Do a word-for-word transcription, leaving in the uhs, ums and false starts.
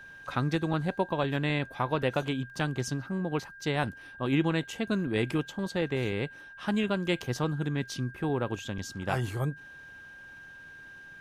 강제동원 해법과 관련해 과거 내각의 입장 계승 항목을 삭제한 일본의 최근 외교 청사에 대해 한일 관계 개선 흐름의 징표라고 주장했습니다. 아, 이건